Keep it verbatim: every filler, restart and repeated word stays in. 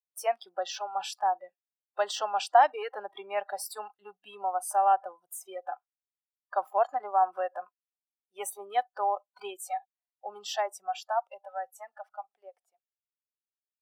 оттенки в большом масштабе. В большом масштабе это, например, костюм любимого салатового цвета. Комфортно ли вам в этом? Если нет, то третье. Уменьшайте масштаб этого оттенка в комплекте.